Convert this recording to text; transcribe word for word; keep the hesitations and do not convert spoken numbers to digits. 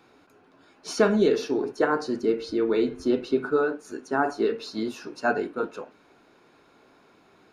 香叶树夹趾节蜱为节蜱科紫夹节蜱属下的一个种。